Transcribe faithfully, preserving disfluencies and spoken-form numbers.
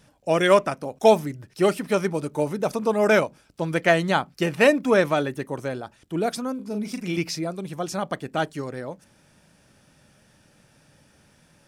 ωραιότατο COVID και όχι οποιοδήποτε COVID, αυτόν τον ωραίο, τον δεκαεννιά. Και δεν του έβαλε και κορδέλα. Τουλάχιστον αν τον είχε τυλίξει, αν τον είχε βάλει σε ένα πακετάκι ωραίο.